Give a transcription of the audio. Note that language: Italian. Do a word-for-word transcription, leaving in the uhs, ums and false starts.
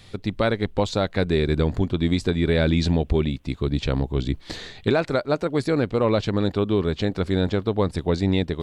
ti pare che possa accadere da un punto di vista di realismo politico, diciamo così. E l'altra, l'altra questione però, lasciamelo introdurre, c'entra fino a un certo punto, anzi quasi niente, con